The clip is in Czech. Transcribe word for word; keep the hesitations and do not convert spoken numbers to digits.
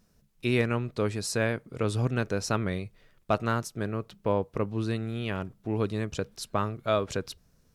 I jenom to, že se rozhodnete sami patnáct minut po probuzení a půl hodiny před, spánk, uh, před